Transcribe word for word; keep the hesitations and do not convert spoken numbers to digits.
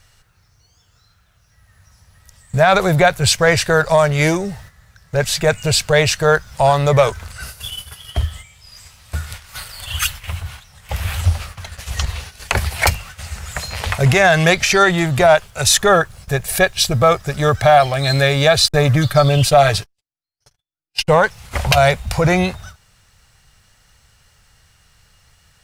Now that we've got the spray skirt on you, let's get the spray skirt on the boat. Again, make sure you've got a skirt that fits the boat that you're paddling, and they, yes, they do come in sizes. Start by putting